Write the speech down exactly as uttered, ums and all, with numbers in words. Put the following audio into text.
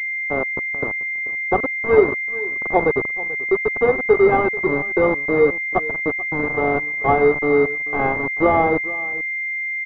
comedy, comedy. It's a sense of reality is filled with some uh, and lies.